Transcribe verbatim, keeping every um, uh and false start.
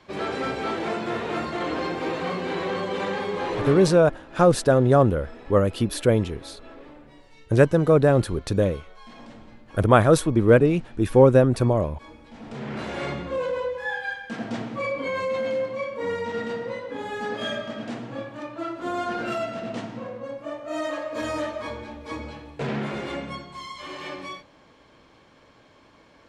There is a house down yonder where I keep strangers, and let them go down to it today, and my house will be ready before them tomorrow.